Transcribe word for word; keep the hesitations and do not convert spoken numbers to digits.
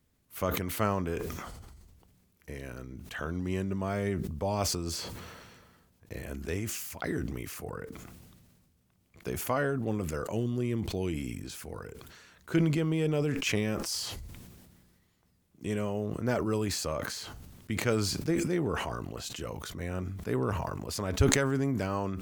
fucking found it and turned me into my bosses, and they fired me for it. They fired one of their only employees for it. Couldn't give me another chance, you know, and that really sucks because they, they were harmless jokes, man. They were harmless, and I took everything down.